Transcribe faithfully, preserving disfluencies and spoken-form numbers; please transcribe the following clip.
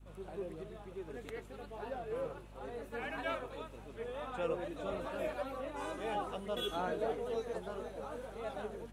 चलो अंदर